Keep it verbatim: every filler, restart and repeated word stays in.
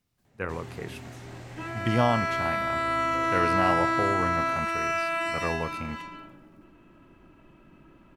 their locations. Beyond China, there is now a whole ring of countries that are looking